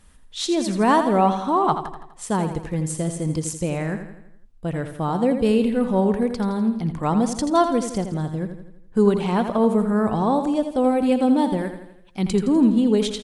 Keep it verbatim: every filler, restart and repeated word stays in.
"She is rather a hawk," sighed the princess in despair. But her father bade her hold her tongue and promise to love her stepmother, who would have over her all the authority of a mother, and to whom he wished